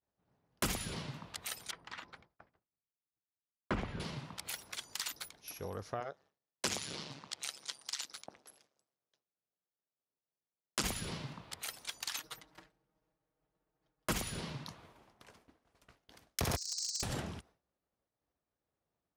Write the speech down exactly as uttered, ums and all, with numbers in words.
Shoulder fire.